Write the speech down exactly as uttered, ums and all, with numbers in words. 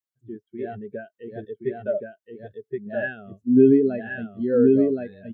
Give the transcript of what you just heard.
after a tweet, yeah. and it got it, yeah, it, it picked up. It, yeah. it picked yeah. now. It's literally like now. a year literally ago. Like man. a